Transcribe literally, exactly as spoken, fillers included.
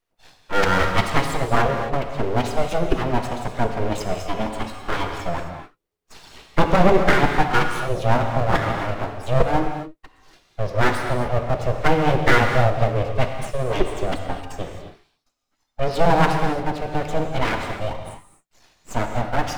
Uh, I tested one went from West Virginia, and one tested come from West Virginia, and I tested five as well. I gave him five for oxygen, zero for water, I got zero. It was worse than what we put to primary five will give me fifteen minutes to a thirteen. Was zero worse than what we put to thirteen? It actually is. So it works